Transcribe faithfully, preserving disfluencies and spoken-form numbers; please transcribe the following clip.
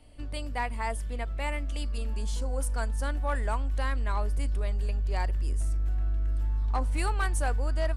Thing that has been apparently been the show's concern for a long time now is the dwindling T R Ps. A few months ago, there